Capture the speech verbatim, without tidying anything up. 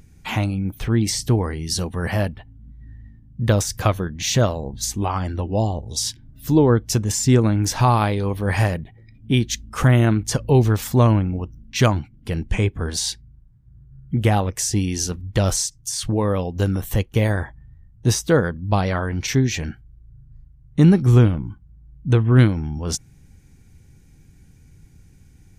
hanging three stories overhead. Dust-covered shelves line the walls, floor to the ceilings high overhead, each crammed to overflowing with junk and papers. Galaxies of dust swirled in the thick air, disturbed by our intrusion. In the gloom, the room was